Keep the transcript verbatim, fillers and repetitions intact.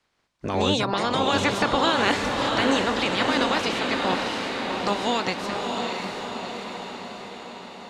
На Ні, я мала на увазі все погане. Та ні, ну блін, я маю на увазі, що типу доводиться.